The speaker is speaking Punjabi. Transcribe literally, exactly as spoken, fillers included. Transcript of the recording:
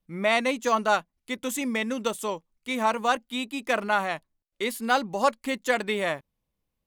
ਮੈਂ ਨਹੀਂ ਚਾਹੁੰਦਾ ਕਿ ਤੁਸੀਂ ਮੈਨੂੰ ਦੱਸੋ ਕਿ ਹਰ ਵਾਰ ਕੀ ਕੀ ਕਰਨਾ ਹੈ। ਇਸ ਨਾਲ ਬਹੁਤ ਖਿਝ ਚੜ੍ਹਦੀ ਹੈ।